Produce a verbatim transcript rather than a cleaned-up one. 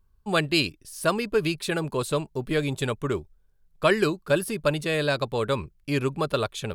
వంటి సమీప వీక్షణం కోసం ఉపయోగించినప్పుడు కళ్ళు కలిసి పనిచేయలేకపోవడం ఈ రుగ్మత లక్షణం.